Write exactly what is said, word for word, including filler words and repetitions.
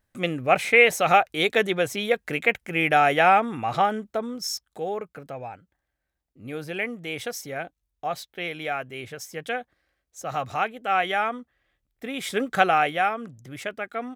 अस्मिन् वर्षे सः एकदिवसीयक्रिकेट्क्रीडायां महान्तं स्कोर् कृतवान्, न्यूजीलेण्ड्देशस्य आस्ट्रेलियादेशस्य च सहभागितायां त्रिशृङ्खलायां द्विशतकम्